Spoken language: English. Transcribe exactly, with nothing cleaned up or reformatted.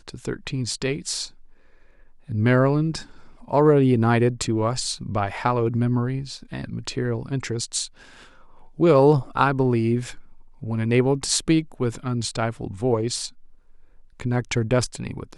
to thirteen states, and Maryland, already united to us by hallowed memories and material interests, will, I believe, when enabled to speak with unstifled voice, connect her destiny with the